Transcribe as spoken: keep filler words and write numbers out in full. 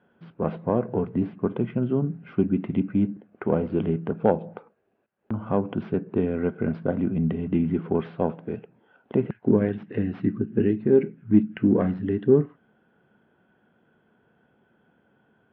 Busbar or this protection zone should be T D P'd to isolate the fault. How to set the reference value in the Daisy Force software. It requires a circuit breaker with two isolators.